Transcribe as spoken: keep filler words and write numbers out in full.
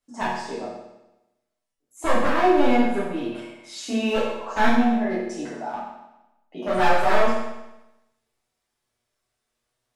text you? So by the end of the week, she climbing her Tinkerbell because I was always